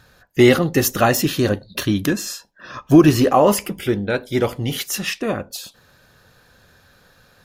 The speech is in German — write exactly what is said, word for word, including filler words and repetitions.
Während des Dreißigjährigen Krieges wurde sie ausgeplündert, jedoch nicht zerstört.